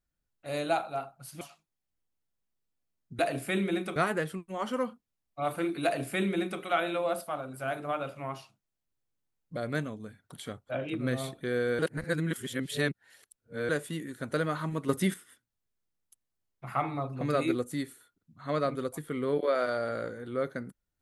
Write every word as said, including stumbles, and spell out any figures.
آه لا لا بس في... لا الفيلم اللي انت بت... بعد ألفين وعشرة. آه فيلم، لا الفيلم اللي انت بتقول عليه اللي هو اسف على الازعاج ده بعد ألفين وعشرة بامانه والله كنت شاطر. طب تقريبا. ماشي، اه آه، لا احنا كنا في هشام هشام. آه لا، في كان طالع مع محمد لطيف. محمد محمد عبد لطيف. اللطيف محمد عبد اللطيف اللي هو اللي هو كان